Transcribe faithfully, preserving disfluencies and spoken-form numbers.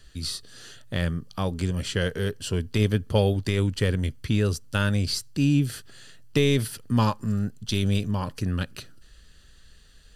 Um, I'll give them a shout out. So David, Paul, Dale, Jeremy, Piers, Danny, Steve, Dave, Martin, Jamie, Mark and Mick.